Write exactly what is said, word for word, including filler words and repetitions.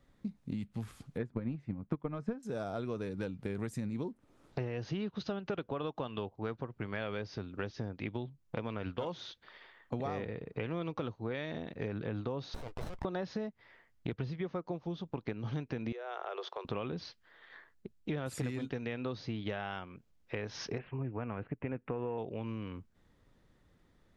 Y puf, es buenísimo. ¿Tú conoces eh, algo de, de- de Resident Evil? Eh, sí, justamente recuerdo cuando jugué por primera vez el Resident Evil, eh, bueno, el Ah, dos. wow. Eh, el uno nunca lo jugué, el, el dos empecé con ese y al principio fue confuso porque no le entendía a los controles y una vez que le fui Sí, entendiendo sí ya mm, es, es muy bueno, es que tiene todo un,